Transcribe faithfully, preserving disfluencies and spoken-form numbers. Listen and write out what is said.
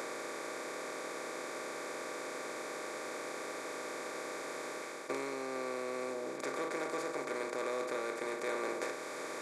Mm, yo creo que una cosa complementa a la otra, definitivamente.